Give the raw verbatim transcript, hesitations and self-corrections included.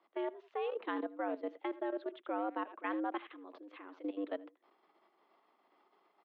They are the same kind of roses as those which grow about Grandmother Hamilton's house in England.